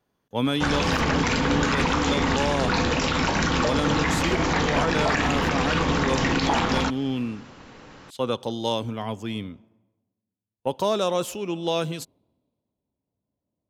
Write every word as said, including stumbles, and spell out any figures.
ومن يغفر الذنوب إلا الله ولم يصروا على ما فعلوا وهم يعلمون صدق الله العظيم. وقال رسول الله